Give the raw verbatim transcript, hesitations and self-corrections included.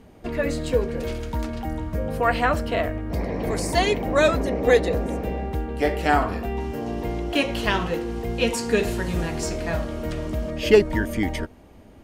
Coast children. For healthcare. For safe roads and bridges. Get counted. Get counted. It's good for New Mexico. Shape your future.